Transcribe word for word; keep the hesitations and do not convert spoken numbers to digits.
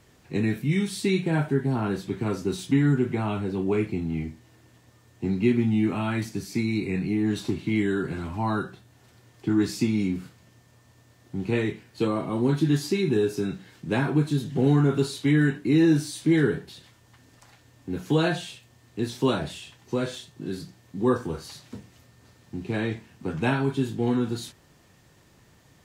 And if you seek after God, it's because the Spirit of God has awakened you and given you eyes to see and ears to hear and a heart to receive. Okay, so I want you to see this, and that which is born of the Spirit is spirit. And the flesh is flesh. Flesh is worthless. Okay, but that which is born of the Spirit